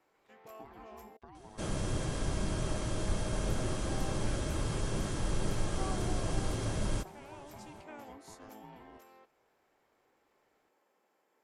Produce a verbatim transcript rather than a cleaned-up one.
County Council.